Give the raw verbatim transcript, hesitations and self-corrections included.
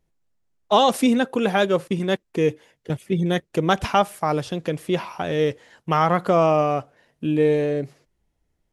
اه، في هناك كل حاجة. وفي هناك كان في هناك متحف، علشان كان في ح- معركة